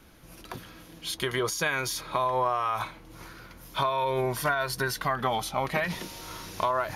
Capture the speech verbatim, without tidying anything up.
Just give you a sense how uh, how fast this car goes. Okay, all right.